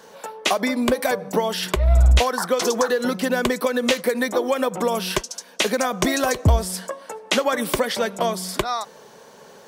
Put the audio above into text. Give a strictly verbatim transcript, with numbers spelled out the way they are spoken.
I be make I brush. All these girls the way they looking at me, gonna make a nigga wanna blush. It cannot be like us. Nobody fresh like us.